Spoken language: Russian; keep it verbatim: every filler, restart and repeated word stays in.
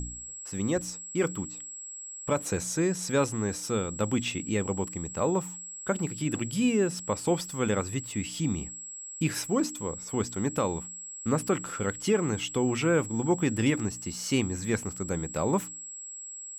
свинец и ртуть. Процессы, связанные с добычей и обработкой металлов, как никакие другие, способствовали развитию химии. Их свойства, свойства металлов, настолько характерны, что уже в глубокой древности семь известных тогда металлов